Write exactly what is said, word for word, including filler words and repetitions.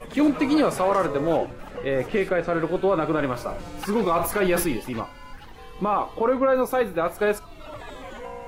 基本的には触られても、えー、警戒されることはなくなりました。すごく扱いやすいです、今。まあ、これぐらいのサイズで扱いやすく